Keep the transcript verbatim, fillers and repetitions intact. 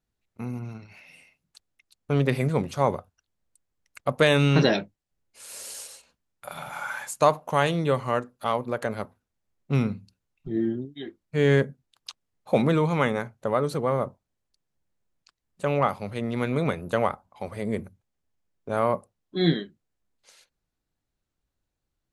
อืมมันมีแต่เพลงที่ผมชอบอ่ะเอาเป็น เข้าใจ อ่า Stop Crying Your Heart Out แล้วกันครับอืมอืมคือผมไม่รู้ทำไมนะแต่ว่ารู้สึกว่าแบบจังหวะของเพลงนี้มันไม่เหมือนจังหวะของเพลงอื่นอะแล้ว อืม